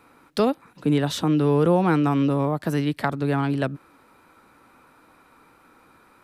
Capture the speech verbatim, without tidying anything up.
quindi lasciando Roma e andando a casa di Riccardo, che è una villa